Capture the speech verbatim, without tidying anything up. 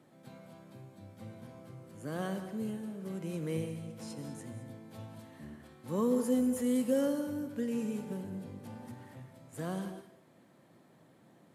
Sag mir, wo die Mädchen sind, wo sind sie geblieben? Sag